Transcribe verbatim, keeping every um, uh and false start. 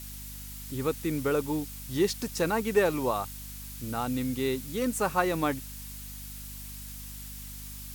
ಇವತ್ತಿನ್ ಬೆಳಗು ಎಷ್ಟ್ ಚೆನ್ನಾಗಿದೆ ಅಲ್ವಾ? ನಾನ್ ನಿಮ್ಗೆ ಏನ್ ಸಹಾಯ ಮಾಡ್